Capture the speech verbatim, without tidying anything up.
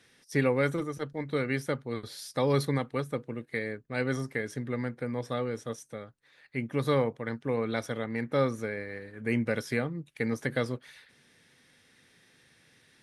Si lo ves desde ese punto de vista, pues todo es una apuesta, porque hay veces que simplemente no sabes hasta, incluso, por ejemplo, las herramientas de, de inversión, que en este caso